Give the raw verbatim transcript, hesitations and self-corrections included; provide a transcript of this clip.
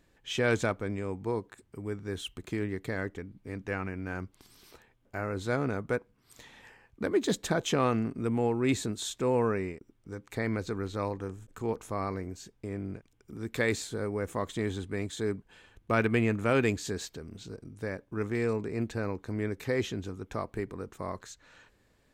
shows up in your book with this peculiar character in, down in um, Arizona. But let me just touch on the more recent story that came as a result of court filings in the case uh, where Fox News is being sued by Dominion Voting Systems that revealed internal communications of the top people at Fox